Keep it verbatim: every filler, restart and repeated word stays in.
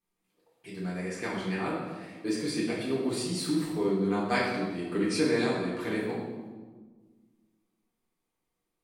et de Madagascar en général. Est-ce que ces papillons aussi souffrent de l'impact des collectionneurs, des prélèvements?